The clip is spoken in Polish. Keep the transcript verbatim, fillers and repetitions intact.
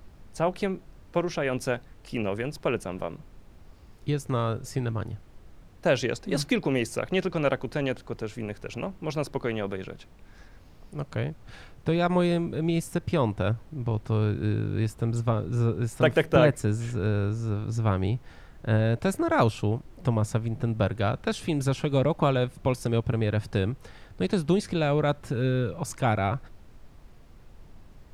Całkiem poruszające kino, więc polecam wam. Jest na Cinemanie. Też jest. Jest w kilku miejscach. Nie tylko na Rakutenie, tylko też w innych też. No, można spokojnie obejrzeć. Okej. Okay. To ja moje miejsce piąte, bo to y, jestem, z wa- z, jestem tak, w tak, plecy tak. Z, z, z wami. E, to jest Na rauszu Thomasa Vinterberga. Też film z zeszłego roku, ale w Polsce miał premierę w tym. No i to jest duński laureat y, Oscara.